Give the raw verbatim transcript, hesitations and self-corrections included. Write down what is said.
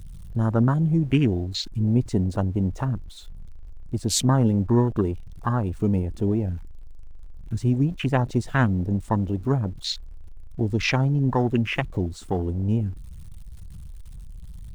Now the man who deals in mittens and in tabs is a smiling broadly, eye from ear to ear, as he reaches out his hand and fondly grabs all the shining golden shekels falling near.